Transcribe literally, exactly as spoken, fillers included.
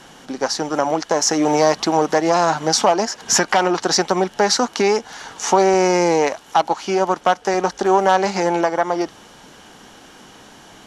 aplicación de una multa de seis unidades tributarias mensuales, cercano a los trescientos mil pesos, que fue acogida por parte de los tribunales en la gran mayoría